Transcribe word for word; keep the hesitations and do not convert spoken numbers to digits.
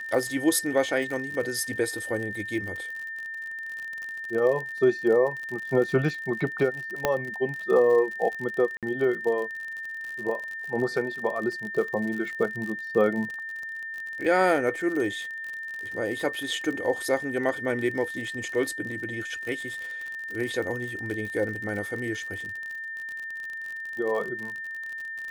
Also die wussten wahrscheinlich noch nicht mal, dass es die beste Freundin gegeben hat. Ja, solch, ja. Natürlich, man gibt ja nicht immer einen Grund, äh, auch mit der Familie über, über, man muss ja nicht über alles mit der Familie sprechen, sozusagen. Ja, natürlich. Ich meine, ich habe bestimmt auch Sachen gemacht in meinem Leben, auf die ich nicht stolz bin, über die spreche ich, will ich dann auch nicht unbedingt gerne mit meiner Familie sprechen. Ja, eben.